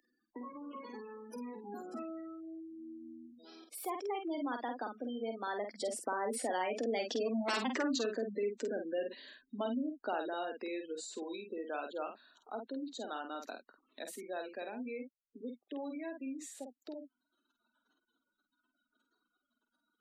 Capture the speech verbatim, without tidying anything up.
satellite ਨਿਰਮਾਤਾ company ਦੇ ਮਾਲਕ ਜਸਪਾਲ ਸਰਾਏ ਤੋਂ ਲੈ ਕੇ ਮੈਡੀਕਲ ਜਗਤ ਦੇ ਧੁਰੰਦਰ ਮਨੂ ਕਾਲਾ ਅਤੇ ਰਸੋਈ ਦੇ ਰਾਜਾ ਅਤੁਲ ਚਨਾਨਾ ਤੱਕ ਅਸੀਂ ਗੱਲ ਕਰਾਂਗੇ ਵਿਕਟੋਰੀਆ ਦੀ ਸਭ ਤੋਂ